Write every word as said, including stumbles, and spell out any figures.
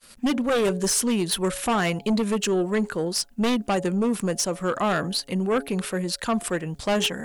Midway of the sleeves were fine, individual wrinkles, made by the movements of her arms in working for his comfort and pleasure.